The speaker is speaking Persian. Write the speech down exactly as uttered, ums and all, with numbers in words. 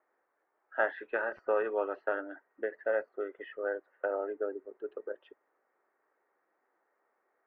هرچی که هست سایه بالا سر من. بهتر از توی که شوهرتو فراری دادی با دوتا بچه.